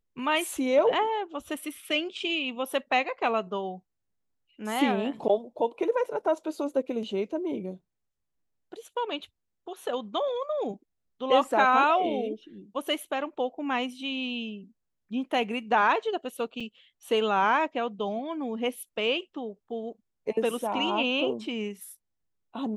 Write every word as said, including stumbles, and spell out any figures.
Mas se eu... é, você se sente, você pega aquela dor, né? Sim, como, como que ele vai tratar as pessoas daquele jeito, amiga? Principalmente por ser o dono do local, Exatamente. Você espera um pouco mais de, de integridade da pessoa que, sei lá, que é o dono, respeito por, pelos Exato. clientes.